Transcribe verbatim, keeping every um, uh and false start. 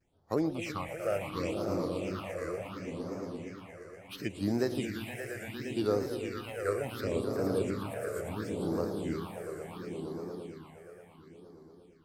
Hangi şartlar İşte dinledik biraz yarım saatten beri bulmak diyor.